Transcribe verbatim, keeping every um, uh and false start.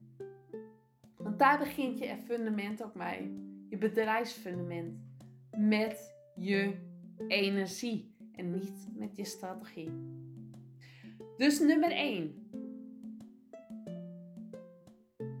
Want daar begint je fundament ook mee. Je bedrijfsfundament. Met je energie. En niet met je strategie. Dus nummer één.